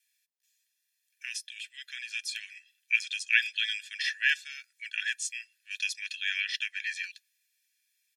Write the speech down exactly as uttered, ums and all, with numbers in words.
Erst durch Vulkanisation, also das Einbringen von Schwefel und Erhitzen, wird das Material stabilisiert.